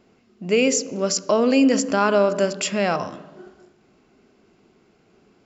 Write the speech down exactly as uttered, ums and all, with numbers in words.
This was only the start of the trail.